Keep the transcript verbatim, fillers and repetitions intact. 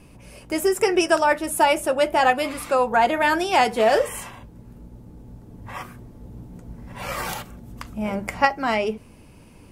This is going to be the largest size, so with that I'm going to just go right around the edges and cut my